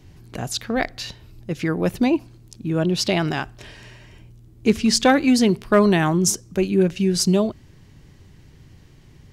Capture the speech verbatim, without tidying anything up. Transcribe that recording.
That's correct. If you're with me, you understand that. If you start using pronouns, but you have used no